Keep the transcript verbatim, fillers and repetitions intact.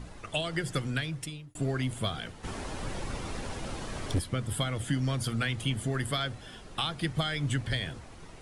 August of nineteen forty-five. He spent the final few months of nineteen forty-five occupying Japan.